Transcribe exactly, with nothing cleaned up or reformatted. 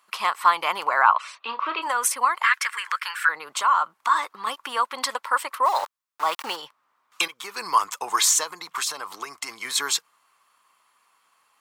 can't find anywhere else, including those who aren't actively looking for a new job, but might be open to the perfect role, like me. In a given month, over seventy percent of LinkedIn users